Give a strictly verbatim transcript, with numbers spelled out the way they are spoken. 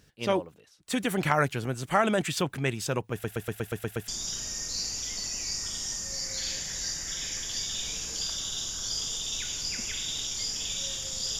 in so, all of this. Two different characters. I mean, there's a parliamentary subcommittee set up by... Fi- fi- fi- fi- fi- fi-